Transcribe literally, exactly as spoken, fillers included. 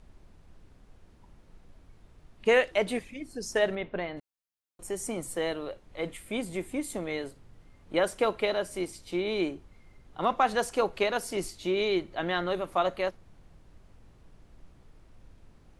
Porque é difícil série me prender. Vou ser sincero, é difícil, difícil mesmo. E as que eu quero assistir. A maior parte das que eu quero assistir, a minha noiva fala que é